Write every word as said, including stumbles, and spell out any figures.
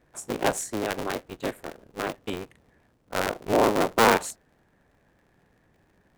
The S C M might be different. It might be uh, more robust.